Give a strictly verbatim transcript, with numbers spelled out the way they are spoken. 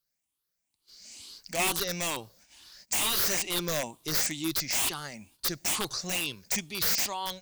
God's M O. Jesus' M O is for you to shine, to proclaim, to be strong